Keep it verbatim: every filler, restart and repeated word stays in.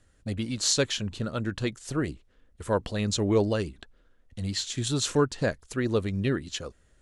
Maybe each section can undertake three, if our plans are well laid, and each chooses for attack three living near each other.